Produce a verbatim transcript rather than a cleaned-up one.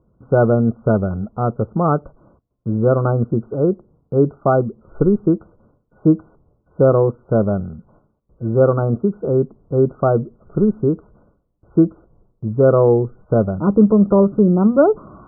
seven seven at sa Smart zero nine six eight, eight five three six, six zero seven zero nine six eight, eight five three six, six zero seven. Ating pong toll-free number